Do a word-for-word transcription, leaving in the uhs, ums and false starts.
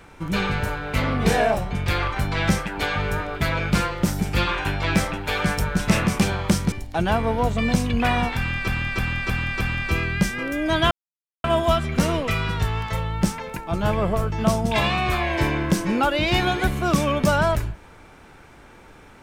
Yeah. I never was a mean man. I never was cruel. I never hurt no one, not even the fool. But